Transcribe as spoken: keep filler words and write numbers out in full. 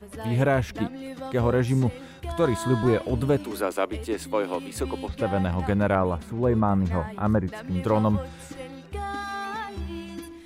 výhrážky režimu, ktorý sľubuje odvetu za zabitie svojho vysoko postaveného generála Sulejmányho americkým dronom.